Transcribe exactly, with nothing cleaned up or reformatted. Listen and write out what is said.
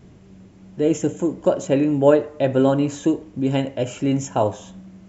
there is a food court selling boiled abalone soup behind Ashlyn's house